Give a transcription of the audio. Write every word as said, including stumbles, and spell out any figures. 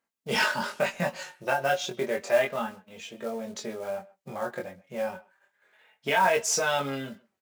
Yeah, that that should be their tagline. You should go into uh, marketing. Yeah, yeah. It's um,